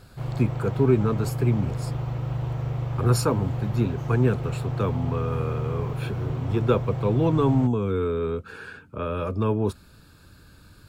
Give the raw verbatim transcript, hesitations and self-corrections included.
ты, к которой надо стремиться. А на самом-то деле понятно, что там э, еда по талонам, э, одного